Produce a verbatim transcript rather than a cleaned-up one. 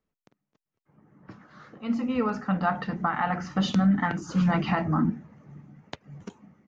The interview was conducted by Alex Fishman and Sina Kadmon.